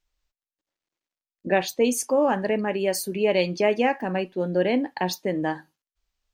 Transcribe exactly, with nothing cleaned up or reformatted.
Gasteizko Andre Maria Zuriaren jaiak amaitu ondoren hasten da.